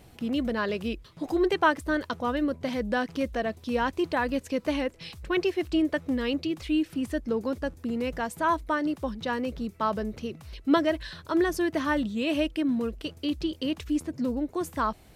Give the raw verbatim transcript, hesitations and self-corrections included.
यकीनी बना लेगी। हुकूमत पाकिस्तान अक़वाम मुत्तहिदा के तरक्याती टारगेट्स के तहत दो हज़ार पंद्रह तक तिरानवे फीसद लोगों तक पीने का साफ पानी पहुंचाने की पाबंद थी, मगर अमला सूरत हाल ये है कि मुल्क के अठासी फीसद लोगों को साफ